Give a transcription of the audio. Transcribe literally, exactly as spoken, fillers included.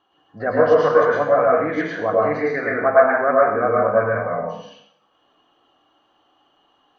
Llavors correspon al risc o aquells que les van actuar per donar la guarda de raons.